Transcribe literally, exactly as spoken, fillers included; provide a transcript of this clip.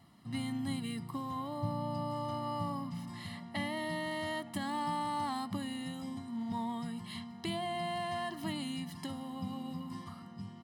Глубины веков это был мой первый вдох.